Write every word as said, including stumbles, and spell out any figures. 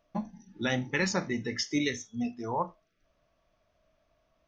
La empresa de textiles Meteor